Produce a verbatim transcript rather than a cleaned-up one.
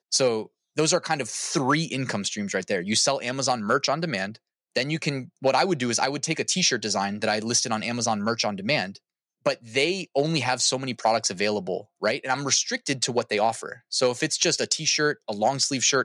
So those are kind of three income streams right there. You sell Amazon merch on demand. Then you can, what I would do is I would take a t-shirt design that I listed on Amazon merch on demand, but they only have so many products available, right? And I'm restricted to what they offer. So if it's just a t-shirt, a long sleeve shirt,